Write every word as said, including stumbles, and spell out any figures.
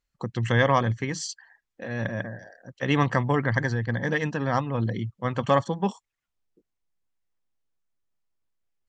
كنت مشيره على الفيس. آه تقريبا كان برجر حاجه زي كده. ايه ده، انت اللي عامله ولا ايه؟ وانت بتعرف تطبخ؟